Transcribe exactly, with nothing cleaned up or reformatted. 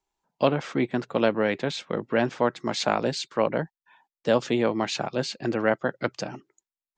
Other frequent collaborators were Branford Marsalis' brother, Delvio Marsalis, and the rapper Uptown.